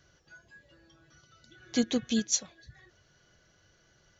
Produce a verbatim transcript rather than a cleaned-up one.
Ты тупица.